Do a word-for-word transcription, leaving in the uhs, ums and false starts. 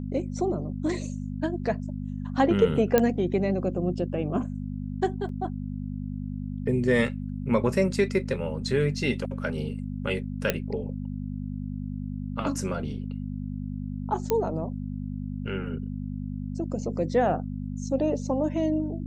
え、そうなのなんか、張り切っていかなきゃいけないのかと思っちゃった、今。全然、まあ、午前中って言っても、じゅういちじとかに、まあ、ゆったりこう、集まり。あ、そうなの？うん。そっかそっか、じゃあ、それ、その辺